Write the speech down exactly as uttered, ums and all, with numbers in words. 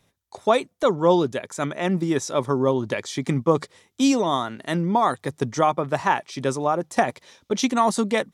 Quite the Rolodex. I'm envious of her Rolodex. She can book Elon and Mark at the drop of the hat. She does a lot of tech, but she can also get